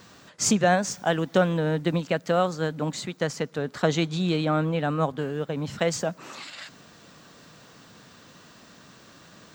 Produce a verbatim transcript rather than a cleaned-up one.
Sivens, à l'automne deux mille quatorze, donc suite à cette tragédie ayant amené la mort de Rémi Fraisse.